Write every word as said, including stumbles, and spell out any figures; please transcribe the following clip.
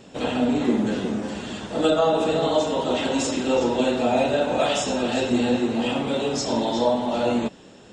حميد مجيد. أما بعد فإن أصدق الحديث كتاب الله تعالى وأحسن الهدي هدي محمد صلى الله عليه وسلم